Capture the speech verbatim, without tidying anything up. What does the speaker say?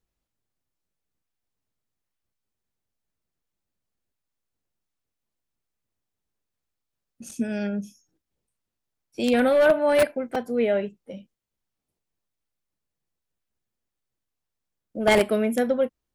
Mm, si yo no duermo hoy es culpa tuya, ¿viste? Dale, comienza tú porque